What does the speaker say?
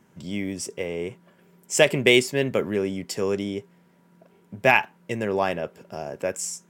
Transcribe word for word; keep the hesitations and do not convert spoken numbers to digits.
use a second baseman, but really utility bat in their lineup. Uh, that's